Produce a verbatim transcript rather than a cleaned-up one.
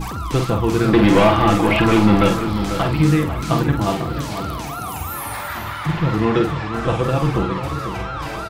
സഹോദരന്റെ വിവാഹ ആഘോഷങ്ങളിൽ നിന്ന് അനിയനെ അവനെ മാത്രം എനിക്ക് അതിനോട് സഹതാപം തോന്നി.